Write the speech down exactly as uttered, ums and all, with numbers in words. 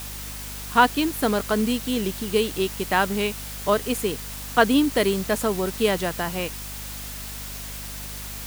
हाकिम समरकंदी की लिखी गई एक किताब है और इसे क़दीम तरीन तसव्वुर किया जाता है।